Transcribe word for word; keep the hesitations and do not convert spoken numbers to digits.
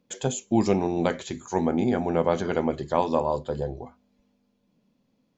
Aquestes usen un lèxic romaní amb una base gramatical de l'alta llengua.